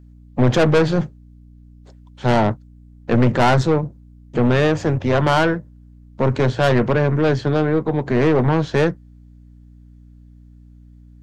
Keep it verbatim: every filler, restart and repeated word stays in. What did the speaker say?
Muchas veces, o sea, en mi caso, yo me sentía mal porque, o sea, yo por ejemplo decía a un amigo como que, hey, vamos a hacer